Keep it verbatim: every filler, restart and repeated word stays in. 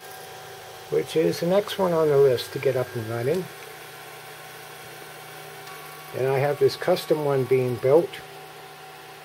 which is the next one on the list to get up and running. And I have this custom one being built.